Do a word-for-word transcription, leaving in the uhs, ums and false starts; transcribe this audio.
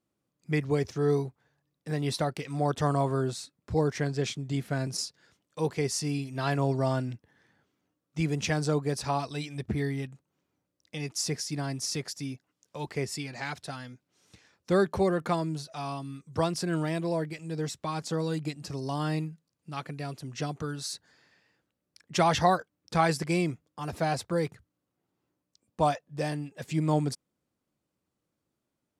midway through, and then you start getting more turnovers, poor transition defense. O K C nine oh run. DiVincenzo gets hot late in the period, and it's sixty-nine sixty O K C at halftime. Third quarter comes, um, Brunson and Randall are getting to their spots early, getting to the line, knocking down some jumpers. Josh Hart ties the game on a fast break. But then a few moments